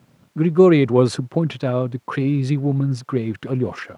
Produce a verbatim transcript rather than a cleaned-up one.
Grigoriy it was who pointed out the crazy woman's grave to Alyosha.